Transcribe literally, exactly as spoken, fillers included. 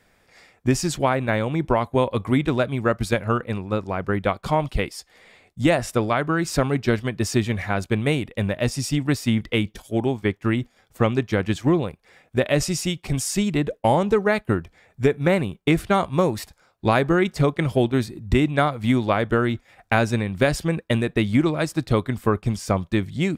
This is why Naomi Brockwell agreed to let me represent her in the Library dot com case. Yes, the library summary judgment decision has been made, and the S E C received a total victory from the judge's ruling. The S E C conceded on the record that many, if not most, Library token holders did not view Library as an investment and that they utilized the token for consumptive use.